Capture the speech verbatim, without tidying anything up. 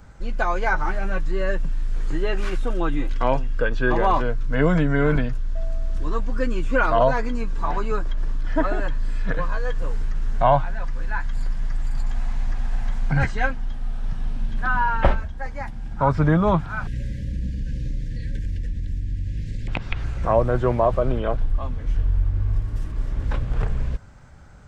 你导一下航，让他直接直接给你送过去。好，感谢感谢，没问题没问题。我都不跟你去了，我再给你跑过去，我我还在走，好，还在回来。那行，那再见，保持联络。啊、好，那就麻烦你哦。啊，没事。